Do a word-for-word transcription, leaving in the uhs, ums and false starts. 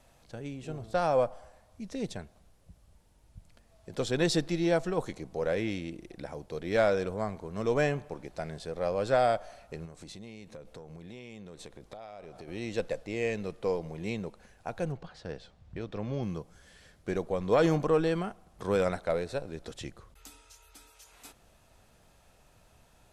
ahí, yo no estaba, y te echan. Entonces en ese tira y afloje, que por ahí las autoridades de los bancos no lo ven, porque están encerrados allá, en una oficinita, todo muy lindo, el secretario te ve, ya te atiendo, todo muy lindo. Acá no pasa eso, es otro mundo. Pero cuando hay un problema, ruedan las cabezas de estos chicos.